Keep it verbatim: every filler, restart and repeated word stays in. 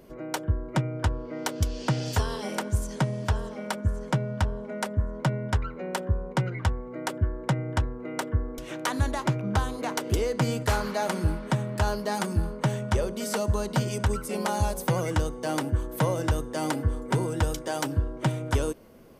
Baby, calm down, calm down. Yo, this your body, it puts in my heart for lockdown, for lockdown, oh lockdown. Yo.